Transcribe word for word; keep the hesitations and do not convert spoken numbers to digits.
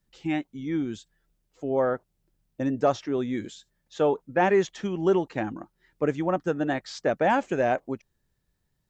can't use for an industrial use. So that is too little camera. But if you went up to the next step after that, which